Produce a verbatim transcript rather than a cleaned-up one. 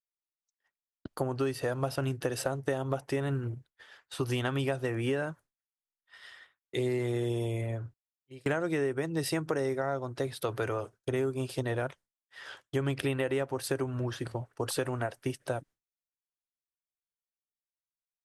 Como tú dices, ambas son interesantes, ambas tienen sus dinámicas de vida. eh, y claro que depende siempre de cada contexto, pero creo que en general yo me inclinaría por ser un músico, por ser un artista.